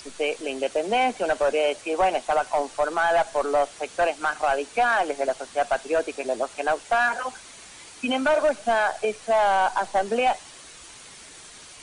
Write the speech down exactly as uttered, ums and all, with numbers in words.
de la independencia. Uno podría decir, bueno, estaba conformada por los sectores más radicales de la Sociedad Patriótica y la Logia Lautaro. Sin embargo, esa, esa asamblea